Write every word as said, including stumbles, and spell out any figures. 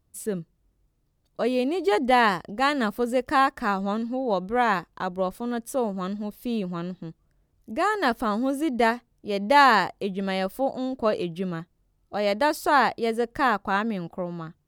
Sim. Oye ni jeda Ghana foze ka ka hon ho wo bra abrofo no te hon ho fi hon ho. Ghana fa ho zida ye da edwumayefo nko edwuma. Oye da so a ye ze ka Kwame Nkrumah.